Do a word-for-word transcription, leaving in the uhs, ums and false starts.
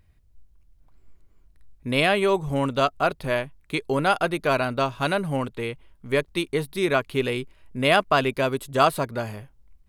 ਨਿਆਂਯੋਗ ਹੋਣ ਦਾ ਅਰਥ ਹੈ ਕਿ ਉਨ੍ਹਾਂ ਅਧਿਕਾਰਾਂ ਦਾ ਹਨਨ ਹੋਣ ਤੇ ਵਿਅਕਤੀ ਇਸ ਦੀ ਰਾਖੀ ਲਈ ਨਿਆਂਪਾਲਿਕਾ ਵਿੱਚ ਜਾ ਸਕਦਾ ਹੈ।